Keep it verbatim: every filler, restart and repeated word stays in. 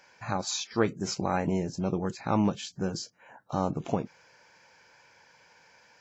how straight this line is. In other words, how much does uh, the point